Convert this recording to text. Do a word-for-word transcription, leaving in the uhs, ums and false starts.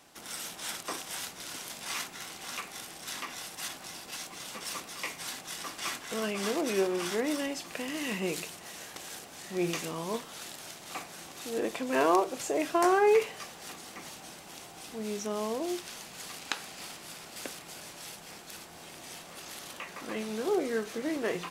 I know you have a very nice bag, Weasel. You gonna come out and say hi? Weasel. I know you're a very nice